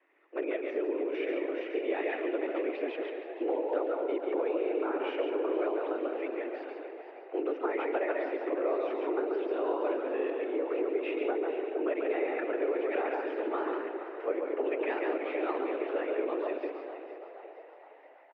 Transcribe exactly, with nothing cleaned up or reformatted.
Manhã o gelo os ideais fundamentalistas montam e põem em marcha um cruel plano de vingança. Um dos mais breves e poderosos romances da obra de Yukio Mishima, O Marinheiro que Perdeu as Graças do Mar, foi publicado originalmente em mil novecentos